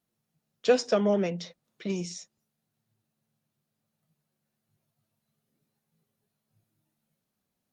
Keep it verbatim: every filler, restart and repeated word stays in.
Just a moment, please.